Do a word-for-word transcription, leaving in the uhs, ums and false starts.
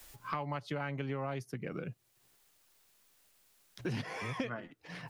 how much you angle your eyes together. Right.